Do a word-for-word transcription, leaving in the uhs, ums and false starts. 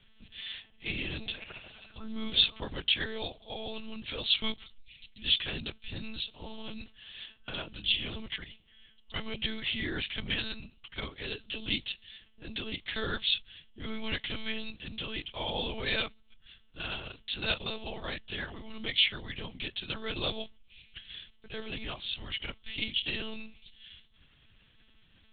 and remove support material all in one fell swoop. It just kind of depends on uh, the geometry. What I'm going to do here is come in and go edit, delete, and delete curves. And we want to come in and delete all the way up uh, to that level right there. We want to make sure we don't get to the red level, but everything else. So we're just going to page down